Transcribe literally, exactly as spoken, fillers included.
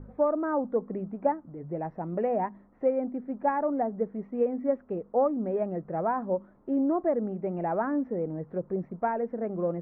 De forma autocrítica, desde la Asamblea se identificaron las deficiencias que hoy mellan el trabajo y no permiten el avance de nuestros principales renglones